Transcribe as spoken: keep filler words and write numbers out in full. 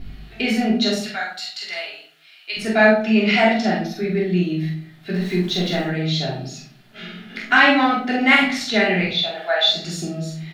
isn't just about today. It's about the inheritance we will leave for the future generations. I want the next generation of Welsh citizens